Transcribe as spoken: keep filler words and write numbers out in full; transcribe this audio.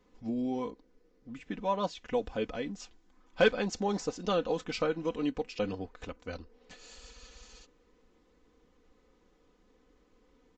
wo, wie spät war das? Ich glaube halb eins. Halb eins morgens das Internet ausgeschalten wird und die Bordsteine hochgeklappt werden.